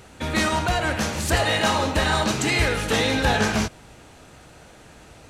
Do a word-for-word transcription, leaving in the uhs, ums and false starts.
Feel better, set it on down the tear stained letter.